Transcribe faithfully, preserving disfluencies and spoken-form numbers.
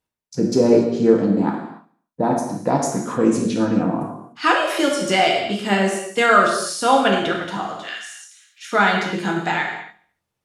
today, here and now. That's the, that's the crazy journey I'm on. How do you feel today? Because there are so many dermatologists trying to become better.